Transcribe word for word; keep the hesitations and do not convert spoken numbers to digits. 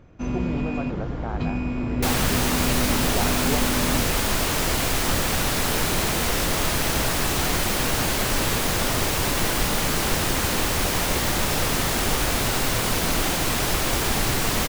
พรุ่งนี้เป็นวันหยุดราชการนะอย่าเที่ยง